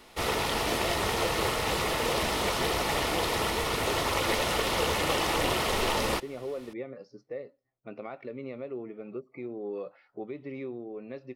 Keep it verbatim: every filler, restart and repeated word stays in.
هو اللي بيعمل اسيستات، ما انت معاك لامين يامال وليفاندوسكي وبيدري والناس دي